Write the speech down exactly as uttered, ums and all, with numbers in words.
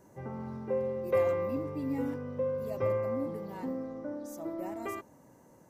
Di dalam mimpinya, ia bertemu dengan saudara